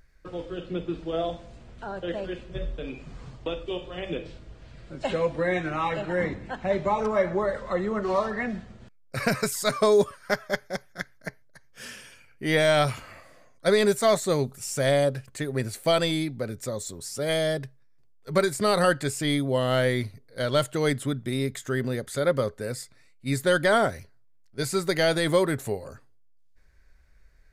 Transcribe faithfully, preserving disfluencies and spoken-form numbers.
Christmas as well. Uh, Merry Christmas, and let's go, Brandon. Let's go, Brandon. I agree. Hey, by the way, where are you in Oregon? So, yeah. I mean, it's also sad, too. I mean, it's funny, but it's also sad. But it's not hard to see why uh, leftoids would be extremely upset about this. He's their guy. This is the guy they voted for.